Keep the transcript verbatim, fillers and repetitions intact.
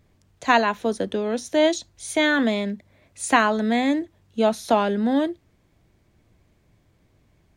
تلفظ درستش سالمن، سالمن یا سالمون.